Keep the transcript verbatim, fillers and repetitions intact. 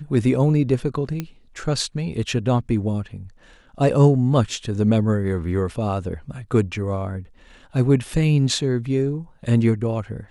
with the only difficulty, trust me, it should not be wanting. I owe much to the memory of your father, my good Gerard. I would fain serve you and your daughter.